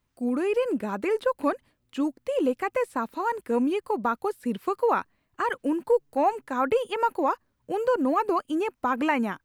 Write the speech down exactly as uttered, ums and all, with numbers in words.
ᱠᱩᱲᱟᱹᱭ ᱨᱮᱱ ᱜᱟᱫᱮᱞ ᱡᱚᱠᱷᱚᱱ ᱪᱩᱠᱛᱤ ᱞᱮᱠᱟᱛᱮ ᱥᱟᱯᱷᱟᱣᱟᱱ ᱠᱟᱹᱢᱤᱭᱟᱹ ᱠᱚ ᱵᱟᱠᱚ ᱥᱤᱨᱯᱷᱟᱹ ᱠᱚᱣᱟ ᱟᱨ ᱩᱱᱠᱩ ᱠᱚᱢ ᱠᱟᱹᱣᱰᱤᱭ ᱮᱢᱟ ᱠᱚᱣᱟ ᱩᱱᱫᱚ ᱱᱚᱶᱟ ᱫᱚ ᱤᱧᱮ ᱯᱟᱜᱞᱟᱧᱟ ᱾